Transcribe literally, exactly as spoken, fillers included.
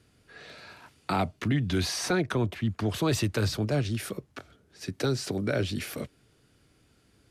à plus de cinquante-huit pour cent, et c'est un sondage I F O P. C'est un sondage I F O P.